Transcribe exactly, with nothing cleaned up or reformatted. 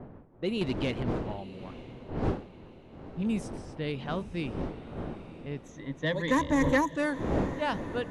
They need to get him the ball more. He needs to stay healthy. It's it's every. We got back out there. Yeah, but